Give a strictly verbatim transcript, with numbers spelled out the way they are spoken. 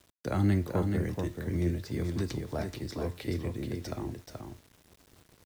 The unincorporated community of Little Black is located in the town.